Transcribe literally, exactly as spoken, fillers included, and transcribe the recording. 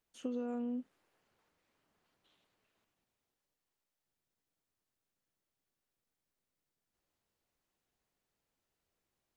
zu sagen.